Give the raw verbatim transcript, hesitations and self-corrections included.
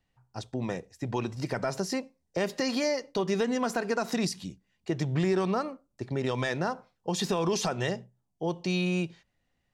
ας πούμε, στην πολιτική κατάσταση, έφταιγε το ότι δεν είμαστε αρκετά θρήσκοι. Και την πλήρωναν τεκμηριωμένα όσοι θεωρούσαν ότι